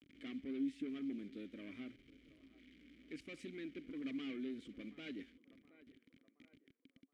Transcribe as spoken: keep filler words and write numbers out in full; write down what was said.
campo de visión al momento de trabajar. Es fácilmente programable en su pantalla.